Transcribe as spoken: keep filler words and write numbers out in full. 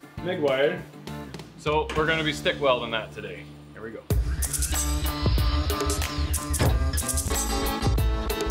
MIG wire. So we're gonna be stick welding that today. Here we go.